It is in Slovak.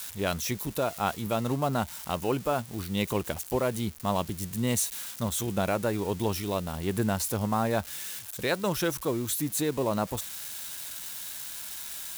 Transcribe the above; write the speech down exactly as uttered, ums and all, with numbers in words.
Jan Šikuta a Ivan Rumana a voľba, už niekoľka v poradí, mala byť dnes, no súdna rada ju odložila na jedenásteho mája. Riadnou šéfkou justície bola naposledy